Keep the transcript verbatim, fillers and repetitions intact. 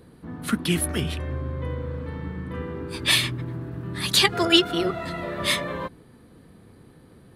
Forgive me. I can't believe you.